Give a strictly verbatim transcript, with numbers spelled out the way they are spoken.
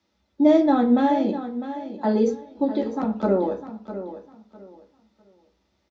แน่นอนไม่ อลิซพูดด้วยความโกรธ